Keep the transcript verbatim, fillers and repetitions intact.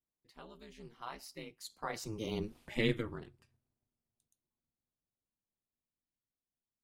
The television high-stakes pricing game Pay the Rent.